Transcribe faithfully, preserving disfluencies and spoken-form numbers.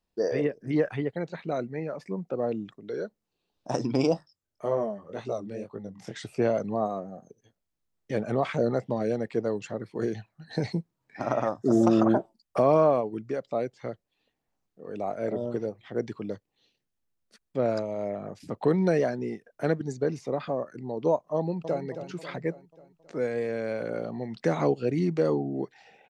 هي هي هي كانت رحله علميه اصلا تبع الكليه. علميه اه رحله علميه، كنا بنستكشف فيها انواع، يعني انواع حيوانات معينه كده ومش عارف ايه. اه في و... الصحراء. اه والبيئه بتاعتها والعقارب اه وكده الحاجات دي كلها. ف... فكنا يعني انا بالنسبه لي الصراحه الموضوع اه ممتع انك بتشوف حاجات آه، ممتعه وغريبه و...